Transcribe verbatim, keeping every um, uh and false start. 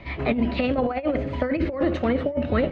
and came away with a thirty-four to twenty-four point